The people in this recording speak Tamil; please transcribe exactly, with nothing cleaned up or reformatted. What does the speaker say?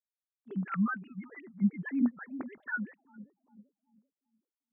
எங்க அம்மாக்கு இவருக்கு செஞ்சு தனிமை பண்ணி வச்சாங்க.